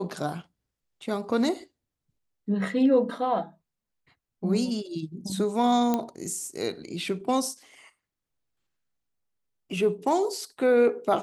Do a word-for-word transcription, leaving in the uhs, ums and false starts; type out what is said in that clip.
gras. Tu en connais? Le Rio Gras. Mm, Oui, souvent, c'est- je pense, je pense que